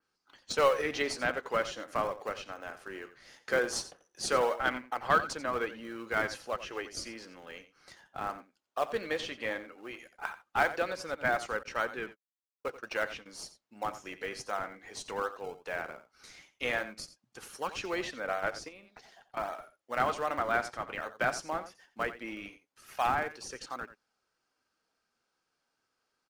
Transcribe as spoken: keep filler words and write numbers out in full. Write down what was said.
So, hey, Jason, I have a question, a follow-up question on that for you. Because, so I'm, I'm heartened to know that you guys fluctuate seasonally. Um, up in Michigan, we I've done this in the past where I've tried to put projections monthly based on historical data. And the fluctuation that I've seen, uh, when I was running my last company, our best month might be five to six hundred